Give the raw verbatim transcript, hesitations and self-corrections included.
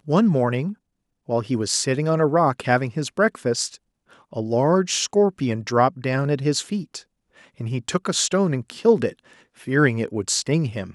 One morning, while he was sitting on a rock having his breakfast, a large scorpion dropped down at his feet, and he took a stone and killed it, fearing it would sting him.